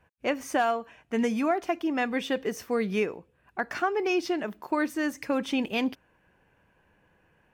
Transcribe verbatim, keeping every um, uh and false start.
If so, then the You Are Techie membership is for you. Our combination of courses, coaching, and